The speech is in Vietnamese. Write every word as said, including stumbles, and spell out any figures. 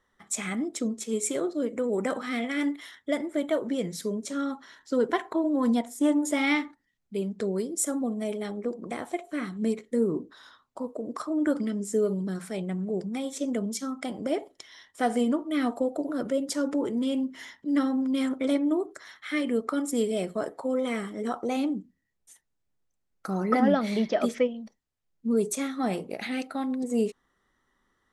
Chán, chúng chế giễu rồi đổ đậu Hà Lan lẫn với đậu biển xuống cho, rồi bắt cô ngồi nhặt riêng ra. Đến tối, sau một ngày làm lụng đã vất vả mệt lử, cô cũng không được nằm giường mà phải nằm ngủ ngay trên đống tro cạnh bếp. Và vì lúc nào cô cũng ở bên tro bụi nên nom neo lem nuốt, hai đứa con dì ghẻ gọi cô là Lọ Lem. Có Có lần lần đi chợ đi phiên. người cha hỏi hai con dì